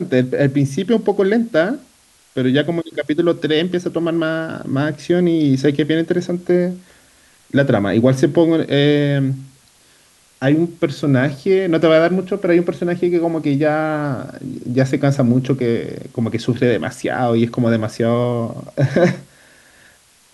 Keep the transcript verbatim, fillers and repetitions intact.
Al, al principio un poco lenta, pero ya como en el capítulo tres empieza a tomar más, más acción y sé que es bien interesante la trama. Igual se pongo, eh, hay un personaje, no te voy a dar mucho, pero hay un personaje que como que ya, ya se cansa mucho, que como que sufre demasiado y es como demasiado